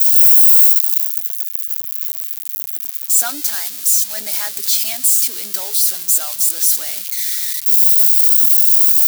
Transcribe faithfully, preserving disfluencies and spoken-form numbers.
Sometimes, when they have the chance to indulge themselves this way,